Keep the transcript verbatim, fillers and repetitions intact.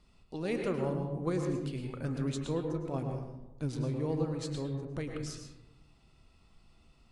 Later on, Wesley came and restored the Bible, as Loyola restored the papacy.